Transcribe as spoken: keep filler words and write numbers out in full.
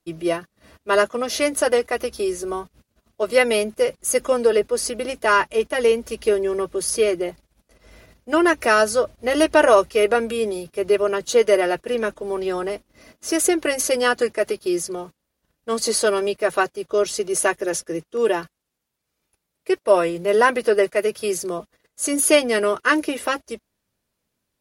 Bibbia, ma la conoscenza del catechismo, ovviamente secondo le possibilità e i talenti che ognuno possiede. Non a caso, nelle parrocchie ai bambini che devono accedere alla prima comunione si è sempre insegnato il catechismo. Non si sono mica fatti corsi di Sacra Scrittura. Che poi, nell'ambito del catechismo, si insegnano anche i fatti